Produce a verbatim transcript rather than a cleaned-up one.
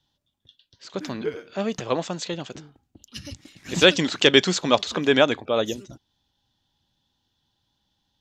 C'est quoi ton... Ah oui, t'es vraiment fan de Sky en fait. Et c'est vrai qu'ils nous cabait tous, qu'on meurt tous comme des merdes et qu'on perd la game.